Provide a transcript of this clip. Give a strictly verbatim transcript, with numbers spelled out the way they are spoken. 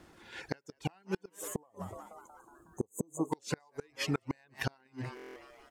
At the time of the flood, the physical salvation of mankind